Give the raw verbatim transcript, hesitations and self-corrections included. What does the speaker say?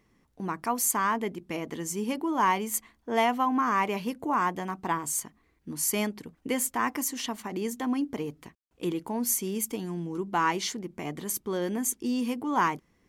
Uma calçada de pedras irregulares leva a uma área recuada na praça. No centro, destaca-se o chafariz da Mãe Preta. Ele consiste em um muro baixo de pedras planas e irregulares.